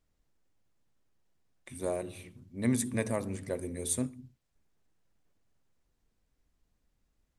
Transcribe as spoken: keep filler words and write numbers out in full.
Güzel. Ne müzik, ne tarz müzikler dinliyorsun?